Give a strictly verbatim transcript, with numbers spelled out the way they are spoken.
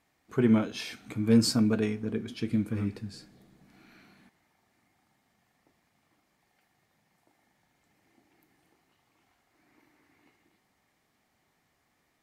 pretty much convince somebody that it was chicken fajitas.